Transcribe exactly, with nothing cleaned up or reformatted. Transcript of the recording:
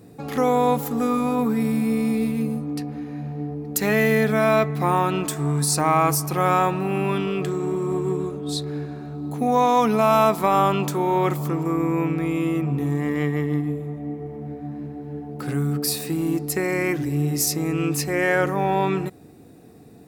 Profluit terra pontus astra mundus, quo lavantur flumine. Crux fidelis in terram